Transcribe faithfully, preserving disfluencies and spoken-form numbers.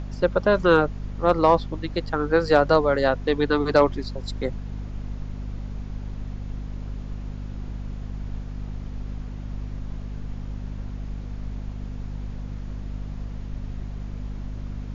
इससे पता है ना थोड़ा लॉस होने के चांसेस ज्यादा बढ़ जाते हैं बिना विदाउट रिसर्च के।